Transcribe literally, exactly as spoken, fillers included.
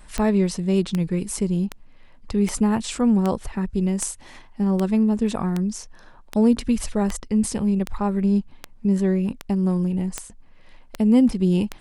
five years of age in a great city, to be snatched from wealth, happiness, and a loving mother's arms, only to be thrust instantly into poverty, misery, and loneliness, and then to be,